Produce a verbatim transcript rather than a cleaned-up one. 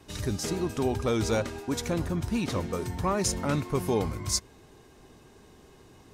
concealed door closer which can compete on both price and performance.